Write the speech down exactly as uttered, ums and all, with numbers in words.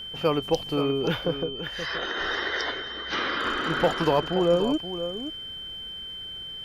Pour faire le porte... Euh... le porte-drapeau là.